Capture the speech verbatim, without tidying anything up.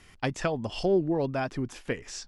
I tell the whole world that to its face.